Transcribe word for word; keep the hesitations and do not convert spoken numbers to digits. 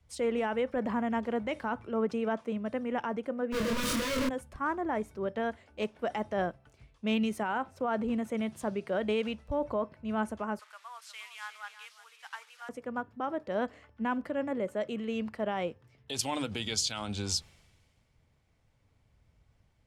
ස්ට්‍රේලියාවේ ප්‍රධාන නගර දෙකක් ලොව ජීවත් වීමට මිල අධිකම වියදම ස්ථාන ලයිස්තුවට එක්ව ඇත. මේ නිසා ස්වාධීන සෙනෙට් සභික ඩේවිඩ් පෝකොක් නිවාස පහසුකම ඔස්ට්‍රේලියානුවන්ගේ මූලික අයිතිවාසිකමක් බවට නම් කරන ලෙස ඉල්ලීම් කරයි. It's one of the biggest challenges